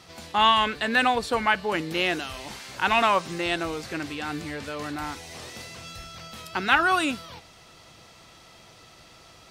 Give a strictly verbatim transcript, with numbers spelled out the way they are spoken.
Um, and then also my boy Nano. I don't know if Nano is going to be on here, though, or not. I'm not really...